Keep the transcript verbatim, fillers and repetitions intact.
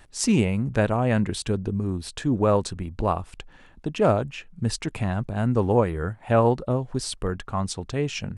Seeing that I understood the moves too well to be bluffed, the judge, Mister Camp, and the lawyer held a whispered consultation.